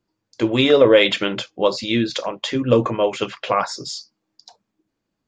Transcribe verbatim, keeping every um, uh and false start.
The wheel arrangement was used on two locomotive classes.